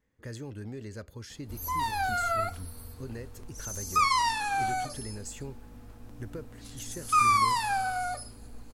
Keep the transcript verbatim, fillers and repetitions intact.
L'occasion de mieux les approcher découvre qu'ils sont doux, honnêtes et travailleurs. Et de toutes les nations, le peuple qui cherche le mot